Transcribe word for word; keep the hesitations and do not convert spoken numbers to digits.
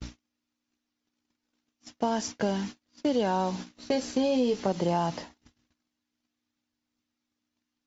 Спасская, сериал, все серии подряд.